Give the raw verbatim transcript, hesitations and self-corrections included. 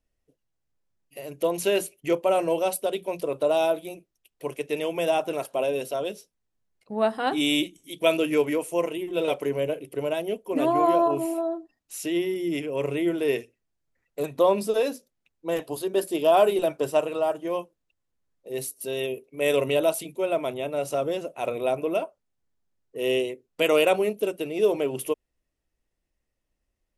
Entonces, yo para no gastar y contratar a alguien, porque tenía humedad en las paredes, ¿sabes? Ajá. Y, y cuando llovió fue horrible la primera, el primer año con la lluvia, uff, No. sí, horrible. Entonces me puse a investigar y la empecé a arreglar yo. Este, me dormía a las cinco de la mañana, ¿sabes? Arreglándola. Eh, pero era muy entretenido, me gustó